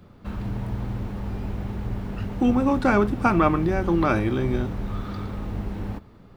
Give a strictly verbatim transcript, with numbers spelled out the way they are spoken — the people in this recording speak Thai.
กูไม่เข้าใจว่าที่ผ่านมามันแย่ตรงไหนอะไรเงี้ย